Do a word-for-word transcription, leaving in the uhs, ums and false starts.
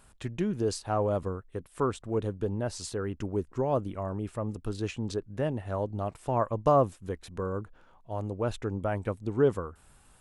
To do this, however, it first would have been necessary to withdraw the army from the positions it then held not far above Vicksburg, on the western bank of the river.